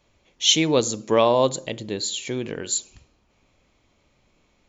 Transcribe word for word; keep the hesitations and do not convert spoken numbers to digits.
She was broad at the shoulders.